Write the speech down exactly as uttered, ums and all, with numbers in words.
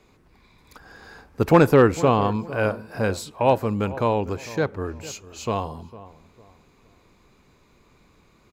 The twenty-third Psalm uh, has often been called the Shepherd's Psalm.